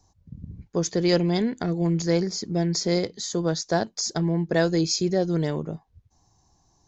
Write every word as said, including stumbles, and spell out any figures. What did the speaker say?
Posteriorment, alguns d'ells van ser subhastats amb un preu d'eixida d'un euro.